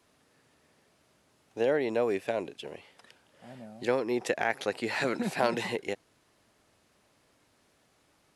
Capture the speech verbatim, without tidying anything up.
They already know we found it, Jimmy. I know. You don't need to act like you haven't found it yet.